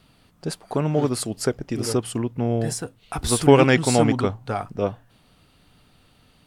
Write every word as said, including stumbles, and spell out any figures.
Те спокойно могат да се отцепят и да, да са абсолютно, абсолютно затворена икономика. Самодо... Да. да.